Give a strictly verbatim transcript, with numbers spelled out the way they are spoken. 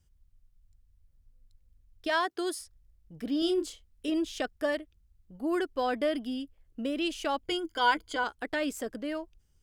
क्या तुस ग्रीन्ज इन शक्कर, गुड़ पौडर गी मेरी शापिंग कार्ट चा हटाई सकदे ओ